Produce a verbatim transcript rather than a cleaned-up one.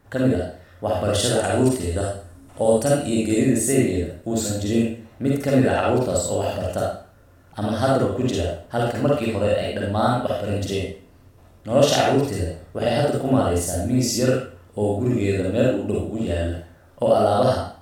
ka mid ah waxbarashada carruurteeda oo tan iyo geerida saygeeda uusan jirin mid ka mid ah carruurtaas oo waxbarta ama haddaba ku jira halka markii hore ay dhammaan waxbaran jireen. nolosha carruurteeda waxay hadda ku maaraysaa miis yar oo gurigeeda meel u dhow u yaala oo alaabaha